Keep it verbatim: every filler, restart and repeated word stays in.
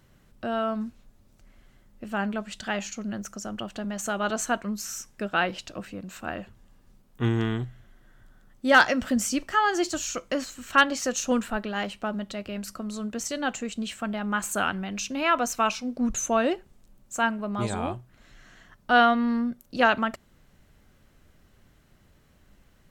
Ähm, wir waren, glaube ich, drei Stunden insgesamt auf der Messe, aber das hat uns gereicht, auf jeden Fall. Mhm. Ja, im Prinzip kann man sich das, fand ich es jetzt schon vergleichbar mit der Gamescom. So ein bisschen, natürlich nicht von der Masse an Menschen her, aber es war schon gut voll, sagen wir mal ja. so. Ähm, ja, man